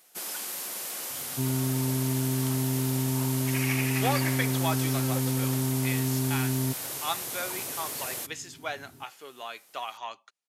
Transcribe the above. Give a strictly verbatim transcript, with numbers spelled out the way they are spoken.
One thing to I do like about the film is, and I'm very kind of like, this is when I feel like Die Hard